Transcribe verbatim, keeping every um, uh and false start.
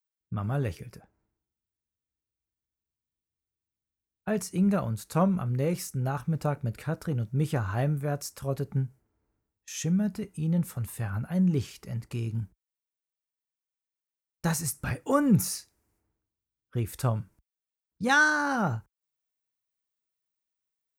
Mama lächelte. Als Inga und Tom am nächsten Nachmittag mit Katrin und Micha heimwärts trotteten, schimmerte ihnen von fern ein Licht entgegen. »Das ist bei uns«, rief Tom. »Ja!«